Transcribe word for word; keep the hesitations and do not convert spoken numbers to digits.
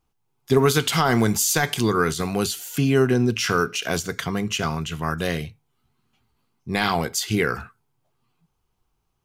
There was a time when secularism was feared in the church as the coming challenge of our day. Now it's here.